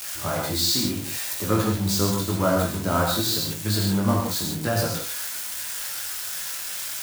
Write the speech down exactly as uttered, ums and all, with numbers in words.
Prior to sea, devoting himself to the work of the diocese and visiting the monks in the desert.